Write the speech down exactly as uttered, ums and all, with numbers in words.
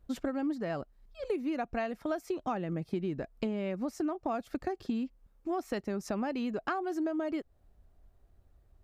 os problemas dela. E ele vira pra ela e fala assim, olha, minha querida, é, você não pode ficar aqui. Você tem o seu marido. Ah, mas o meu marido...